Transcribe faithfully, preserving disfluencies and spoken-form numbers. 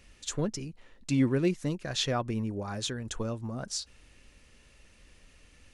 twenty. Do you really think I shall be any wiser in twelve months?